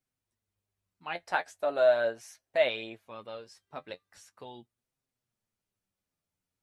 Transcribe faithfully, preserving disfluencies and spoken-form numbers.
My tax dollars pay for those public school